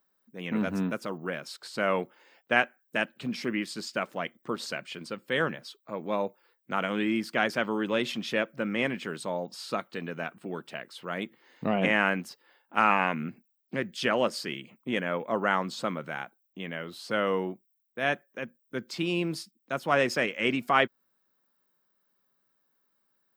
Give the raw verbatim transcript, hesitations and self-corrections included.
You know, mm-hmm. that's that's a risk. So that that contributes to stuff like perceptions of fairness. Oh, well, not only do these guys have a relationship, the manager's all sucked into that vortex, right? Right. And um, a jealousy, you know, around some of that, you know. So that that the teams, that's why they say eighty-five